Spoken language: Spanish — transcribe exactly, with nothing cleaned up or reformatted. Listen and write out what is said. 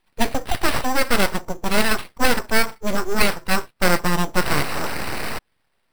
La coqueta sirve para recuperar las puertas y los muertos para poder taparlos.